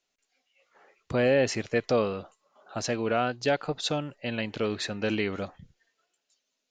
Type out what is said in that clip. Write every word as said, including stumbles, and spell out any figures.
Puede decirte todo", asegura Jacobson en la introducción del libro.